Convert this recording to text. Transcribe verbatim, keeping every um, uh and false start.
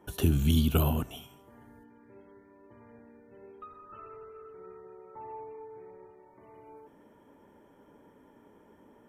ویرانی.